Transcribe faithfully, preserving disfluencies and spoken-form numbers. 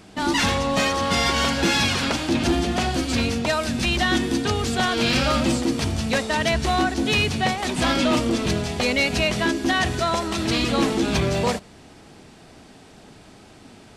Si te olvidan tus amigos, yo estaré por ti pensando. Tienes que cantar conmigo.